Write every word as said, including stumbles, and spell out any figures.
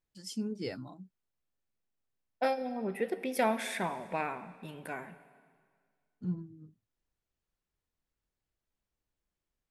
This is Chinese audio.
是清洁吗？嗯，我觉得比较少吧，应该。嗯，